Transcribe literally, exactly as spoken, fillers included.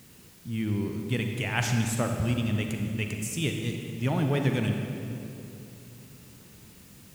you get a gash and you start bleeding and they can they can see it, it the only way they're going to